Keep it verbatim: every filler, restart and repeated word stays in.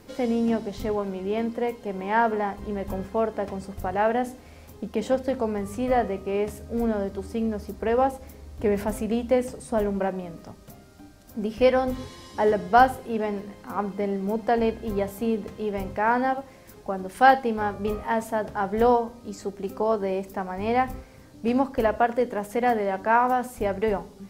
Este niño que llevo en mi vientre, que me habla y me conforta con sus palabras y que yo estoy convencida de que es uno de tus signos y pruebas, que me facilites su alumbramiento. Dijeron Al-Abbas ibn Abd al-Muttalib y Yazid ibn Ka'ab, cuando Fátima bin Asad habló y suplicó de esta manera, vimos que la parte trasera de la Kaaba se abrió